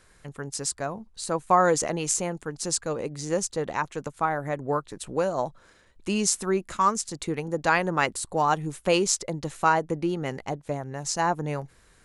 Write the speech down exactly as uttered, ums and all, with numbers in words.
San Francisco. So far as any San Francisco existed after the fire had worked its will, these three constituting the dynamite squad who faced and defied the demon at Van Ness Avenue.